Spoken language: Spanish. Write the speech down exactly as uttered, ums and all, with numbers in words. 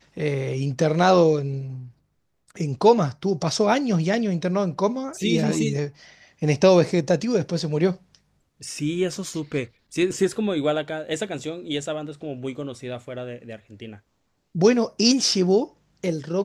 eh, internado en, en coma, estuvo, pasó años y años internado en coma y, Sí, sí, a- y sí. de- en estado vegetativo y después se murió. Sí, eso supe. Sí, sí, es como igual acá. Esa canción y esa banda es como muy conocida fuera de, de Argentina. Bueno, él llevó el rock